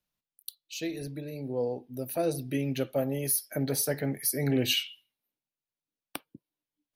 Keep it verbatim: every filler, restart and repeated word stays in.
She is bilingual, the first being Japanese and the second is English.